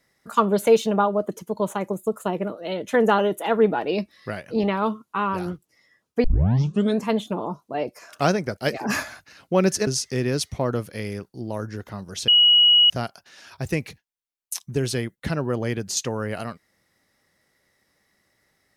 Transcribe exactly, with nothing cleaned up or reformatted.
conversation about what the typical cyclist looks like. And it, it turns out it's everybody, right? You know, um, yeah. but intentional. Like, I think that I, yeah. when it's, it is part of a larger conversation that I think there's a kind of related story. I don't,